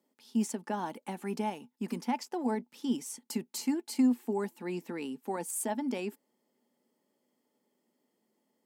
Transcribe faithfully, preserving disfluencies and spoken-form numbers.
peace of God every day. You can text the word peace to two two four three three for a seven-day